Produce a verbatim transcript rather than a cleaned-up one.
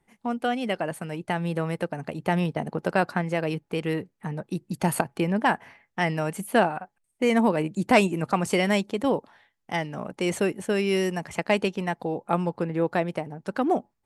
本当にだからその痛み止めとかなんか痛みみたいなことが患者が言ってるあのい痛さっていうのがあの実は性の方が痛いのかもしれないけどあのでそう、そういうなんか社会的なこう暗黙の了解みたいなのとかも